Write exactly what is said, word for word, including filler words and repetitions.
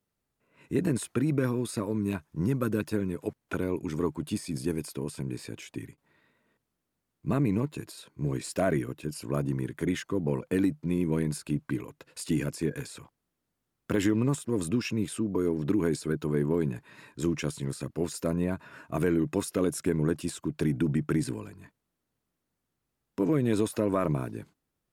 Jeden z príbehov sa o mňa nebadateľne obtrel už v roku devätnásťstoosemdesiatštyri. Mamin otec, môj starý otec Vladimír Kryško, bol elitný vojenský pilot, stíhacie es o. Prežil množstvo vzdušných súbojov v druhej svetovej vojne, zúčastnil sa povstania a velil povstaleckému letisku Tri Duby pri Zvolene. Po vojne zostal v armáde.